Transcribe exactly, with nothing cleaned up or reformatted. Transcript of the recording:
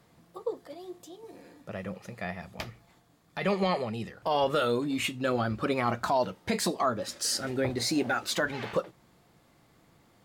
Ooh, good idea. But I don't think I have one. I don't want one either. Although, you should know I'm putting out a call to pixel artists. I'm going to see about starting to put